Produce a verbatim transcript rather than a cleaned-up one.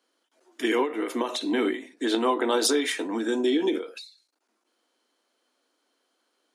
The Order of Mata Nui is an organization within the universe.